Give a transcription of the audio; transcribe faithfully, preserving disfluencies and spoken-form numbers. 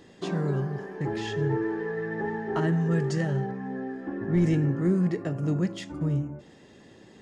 Natural fiction. I'm Mordell, reading Brood of the Witch Queen.